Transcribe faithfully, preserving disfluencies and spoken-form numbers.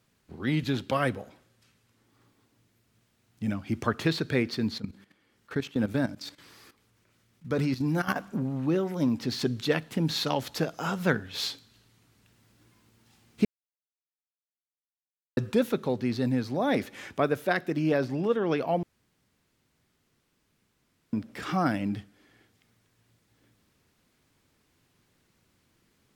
reads his Bible. You know, he participates in some Christian events, but he's not willing to subject himself to others. He has difficulties in his life by the fact that he has literally almost kind